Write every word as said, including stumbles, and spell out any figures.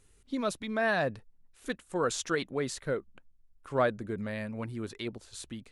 "He must be mad, fit for a strait waistcoat," cried the good man, when he was able to speak.